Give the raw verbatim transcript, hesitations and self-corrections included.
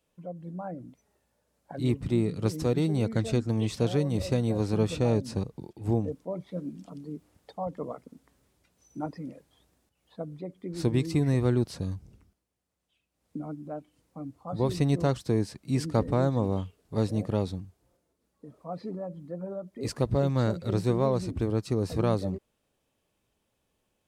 И при растворении, окончательном уничтожении, все они возвращаются в ум. Субъективная эволюция. Вовсе не так, что из ископаемого возник разум. Ископаемое развивалось и превратилось в разум.